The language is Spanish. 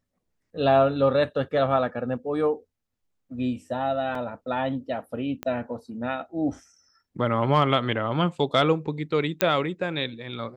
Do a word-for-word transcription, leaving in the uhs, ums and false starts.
La, los restos es que la, la carne de pollo guisada, a la plancha, frita, cocinada, uff. Bueno, vamos a hablar, mira, vamos a enfocarlo un poquito ahorita, ahorita en el, en lo,